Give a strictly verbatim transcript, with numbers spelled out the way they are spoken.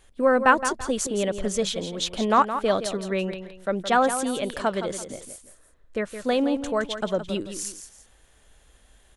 You are about to place me in a position which cannot fail to wring from jealousy and covetousness their flaming torch of abuse.